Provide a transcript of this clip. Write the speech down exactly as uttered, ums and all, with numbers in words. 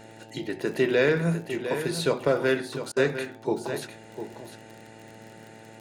Il était élève du professeur Pavel Bourek au